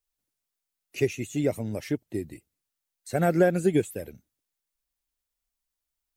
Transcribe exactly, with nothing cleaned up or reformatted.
Keşikçi yaxınlaşıb dedi: "Sənədlərinizi göstərin."